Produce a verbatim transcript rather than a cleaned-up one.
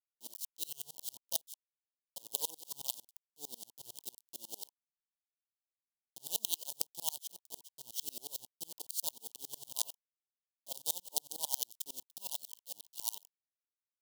and sting and affection of those amongst whom he is to live. Many of the passions which congeal and keep asunder human heart are then obliged to retire and die.